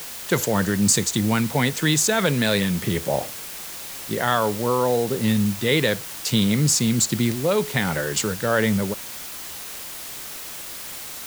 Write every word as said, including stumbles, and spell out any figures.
to four hundred sixty-one point three seven million people. The Our World in Data team seems to be low counters regarding the